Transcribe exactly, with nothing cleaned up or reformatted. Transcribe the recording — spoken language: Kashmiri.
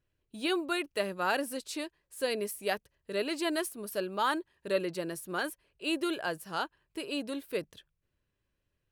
یِم بٔڑۍ تہوار زٕ چھِ سٲنِس یَتھ رٮ۪لِجَنَس مُسلمان رٮ۪لِجَنَس منٛز عیٖدُ الاضحیٰ تہٕ عیٖدُ الفطر۔